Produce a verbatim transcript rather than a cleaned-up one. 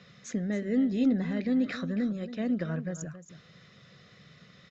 Selmaden d yinemhalen i ixedmen yakan deg uɣerbaz-a.